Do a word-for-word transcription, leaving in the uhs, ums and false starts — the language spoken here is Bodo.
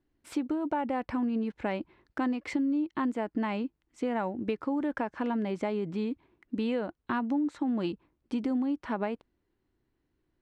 गासिबो बादा थावनिनिफ्राय कानेक्सननि आनजाद नाय जेराव बेखौ रोखा खालामनाय जायो दि बेयो आबुं समै दिदोमै थाबाय